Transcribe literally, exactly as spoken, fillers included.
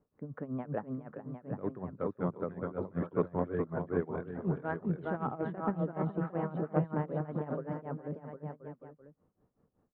könnyebb lesz. Automatizáltan az is ott van rég, mert rég volt. Úgy van, így van, a tanítási folyamatot már nagyjából nagyjából